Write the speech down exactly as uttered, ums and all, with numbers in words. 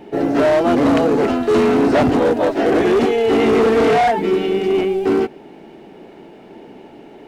Золотой дождь захлопал крыльями.